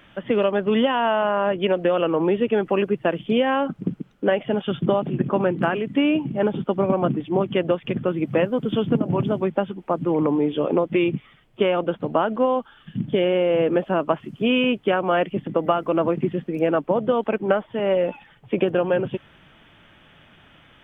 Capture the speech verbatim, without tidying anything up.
Σίγουρα με δουλειά γίνονται όλα νομίζω και με πολλή πειθαρχία. Να έχεις ένα σωστό αθλητικό mentality, ένα σωστό προγραμματισμό και εντός και εκτός γηπέδου, ώστε να μπορείς να βοηθάς από παντού νομίζω. Ενώ ότι και όντας στον πάγκο και μέσα βασική και άμα έρχεσαι στον πάγκο να βοηθήσεις για ένα πόντο, πρέπει να είσαι συγκεντρωμένος.